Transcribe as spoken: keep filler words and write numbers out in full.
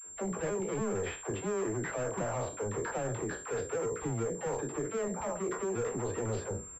In plain English, the jury who tried my husband declined to express their opinion positively and publicly that he was innocent.